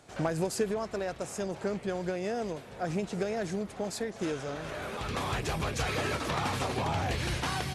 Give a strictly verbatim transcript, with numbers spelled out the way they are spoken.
Mas você vê um atleta sendo campeão ganhando, a gente ganha junto com certeza, né?